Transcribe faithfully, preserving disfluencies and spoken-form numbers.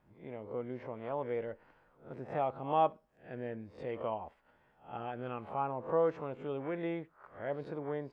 you know, go neutral in the elevator, let the tail come up, and then take off. Uh, and then on final approach, when it's really windy, grab into the wind,